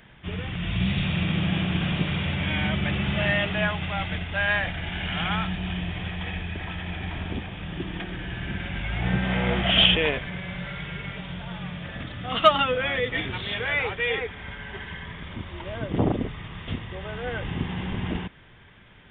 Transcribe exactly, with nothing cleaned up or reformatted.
เป็นเต้เร็วกว่าเป็นเต้ฮะ Oh shit Oh hey hey